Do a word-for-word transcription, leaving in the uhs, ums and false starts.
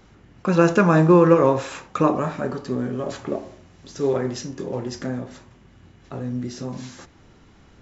cause last time I go a lot of club ah I go to a lot of club so I listen to all this kind of R and B song